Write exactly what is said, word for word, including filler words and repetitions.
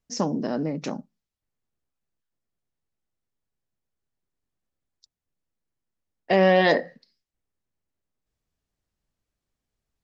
悚的那种。呃，